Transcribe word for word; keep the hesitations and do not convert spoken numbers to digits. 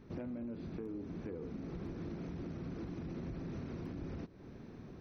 Ten minutes to two.